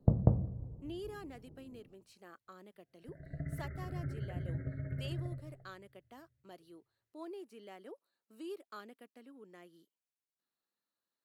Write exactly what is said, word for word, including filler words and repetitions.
నీరా నదిపై నిర్మించిన ఆనకట్టలు సతారా జిల్లాలో దేఓఘర్ ఆనకట్ట మరియు పునే జిల్లాలో వీర్ ఆనకట్టలు ఉన్నాయి.